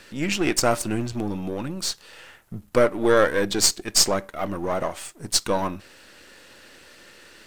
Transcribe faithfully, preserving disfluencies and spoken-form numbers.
Usually it's afternoons more than mornings, but where it just, it's like I'm a write-off. It's gone.